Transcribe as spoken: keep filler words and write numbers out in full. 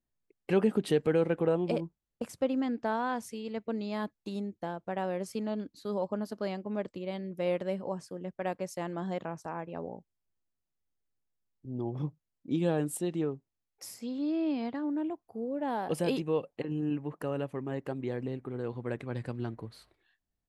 Creo que escuché, pero recordame un Eh, poco. Experimentaba así, le ponía tinta para ver si no- sus ojos no se podían convertir en verdes o azules para que sean más de raza aria. Wow. No. Hija, en serio. Sí, era una locura. O sea, Y tipo, él buscaba la forma de cambiarle el color de ojo para que parezcan blancos.